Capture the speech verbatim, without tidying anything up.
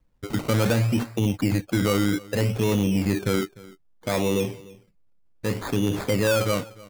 Sono tanti punti su cui ho ragioni di detto, cavolo, pezzo misterioso,